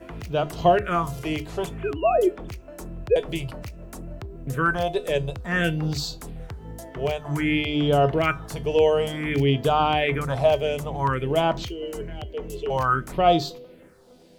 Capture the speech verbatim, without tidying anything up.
that part of the Christian life that begins converted and ends when we are brought to glory, we die, go to heaven, or the rapture happens, or Christ